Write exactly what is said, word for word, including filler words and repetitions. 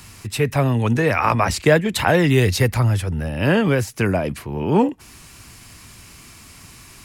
재탕한 건데 아 맛있게 아주 잘 예 재탕하셨네. 웨스트라이프.